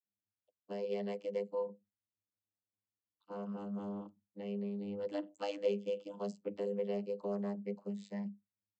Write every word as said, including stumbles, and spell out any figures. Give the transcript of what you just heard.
वही है ना कि देखो हाँ, हाँ, हाँ। नहीं, नहीं, नहीं मतलब वही देखिए कि हॉस्पिटल में रह के कौन आदमी खुश है।